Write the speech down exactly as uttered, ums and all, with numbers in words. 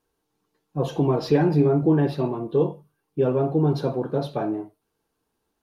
Els comerciants hi van conèixer el mentó i el van començar a portar a Espanya.